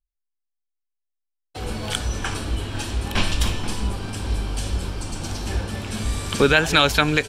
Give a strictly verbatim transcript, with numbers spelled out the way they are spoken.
వదాల్సిన అవసరం లేదు.